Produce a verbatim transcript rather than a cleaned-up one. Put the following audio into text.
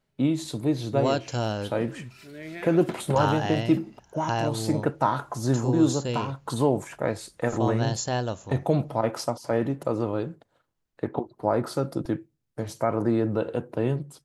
Isso, vezes What dez a... percebes? Cada personagem tem tại tipo quatro ou cinco Hyrule ataques e varia os Tulsi ataques, ou esquece, é for lento, é myself. complexa a série, estás a ver? É complexa, tu tipo, tens de estar ali ad- atento.